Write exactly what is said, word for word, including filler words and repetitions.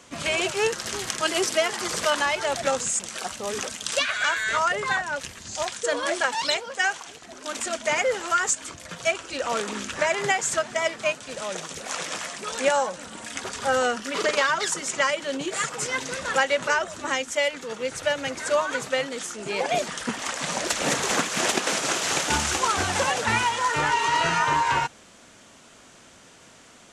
Kegel und es wird jetzt da niedergeflossen. Affolter. Affolter auf achtzehnhundert Meter. Und das Hotel heißt Eckelalm. Wellness Hotel Eckelalm. Ja, äh, mit der Jause ist leider nicht, weil den braucht man halt selber. Aber jetzt werden wir gezogen, das Wellness in die.